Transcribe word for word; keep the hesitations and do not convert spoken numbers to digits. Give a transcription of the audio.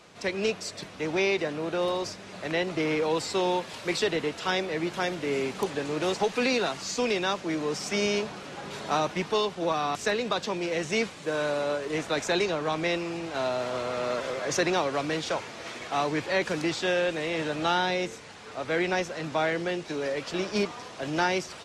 Techniques, they weigh their noodles and then they also make sure that they time every time they cook the noodles. Hopefully, la, soon enough, we will see uh, people who are selling bak chor mee as if the, it's like selling a ramen, uh, setting up a ramen shop uh, with air condition, and it's a nice, a very nice environment to actually eat a nice